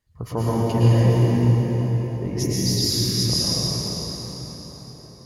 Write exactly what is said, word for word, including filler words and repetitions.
performing K based